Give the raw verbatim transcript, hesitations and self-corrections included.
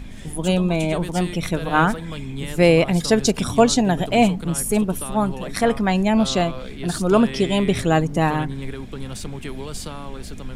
עוברים, עוברים כחברה, ואני חושבת שככל שנראה נשים בפרונט, חלק מהעניין הוא שאנחנו לא מכירים בכלל את ה...